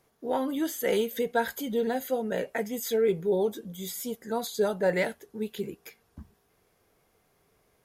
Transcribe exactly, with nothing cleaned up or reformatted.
Wang Youcai fait partie de l'Informal Advisory Board du site lanceur d'alerte WikiLeaks.